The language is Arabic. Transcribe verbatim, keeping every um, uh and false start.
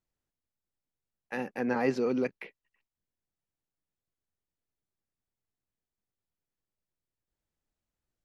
أ- انا عايز اقول لك.